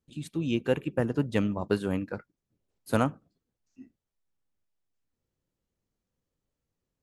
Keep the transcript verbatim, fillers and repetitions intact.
चीज तू ये कर कि पहले तो जिम वापस ज्वाइन कर। सुना?